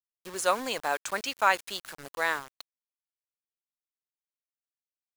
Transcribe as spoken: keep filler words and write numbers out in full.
He was only about twenty-five feet from the ground.